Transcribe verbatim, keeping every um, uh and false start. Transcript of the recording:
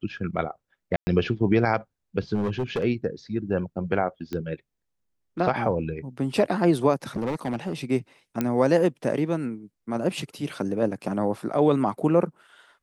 شفتوش في الملعب. يعني بشوفه بيلعب بس ما بشوفش اي تأثير زي ما كان بيلعب في الزمالك. لا صح هو ولا ايه؟ هو بن شرقي عايز وقت، خلي بالك هو ما لحقش جه. يعني هو لاعب تقريبا ما لعبش كتير، خلي بالك يعني هو في الاول مع كولر